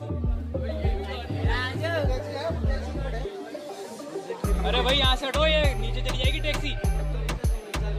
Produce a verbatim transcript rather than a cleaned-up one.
अरे भाई यहाँ से हटो, ये नीचे चली जाएगी टैक्सी।